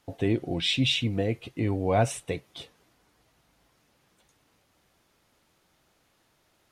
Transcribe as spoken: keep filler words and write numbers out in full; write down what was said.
Aux Chichimèques et aux Aztèques.